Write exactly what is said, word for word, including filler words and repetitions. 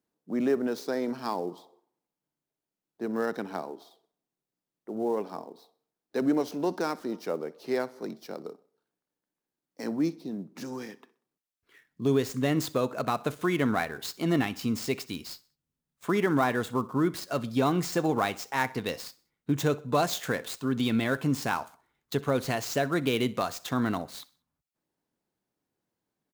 We live in the same house, the American house, the world house, that we must look out for each other, care for each other, and we can do it. Lewis then spoke about the Freedom Riders in the nineteen sixties. Freedom Riders were groups of young civil rights activists who took bus trips through the American South to protest segregated bus terminals.